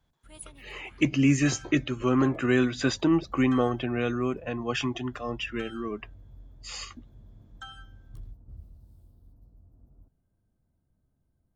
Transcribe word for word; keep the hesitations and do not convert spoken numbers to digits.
It leases it to Vermont Rail Systems, Green Mountain Railroad, and Washington County Railroad.